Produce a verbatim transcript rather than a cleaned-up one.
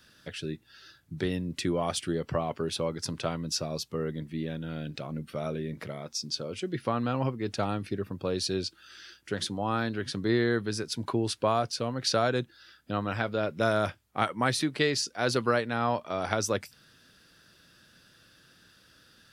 actually been to Austria proper, so I'll get some time in Salzburg and Vienna and Danube Valley and Graz, and so it should be fun, man. We'll have a good time, a few different places, drink some wine, drink some beer, visit some cool spots. So I'm excited. You know, I'm gonna have that. The uh, my suitcase as of right now uh, has like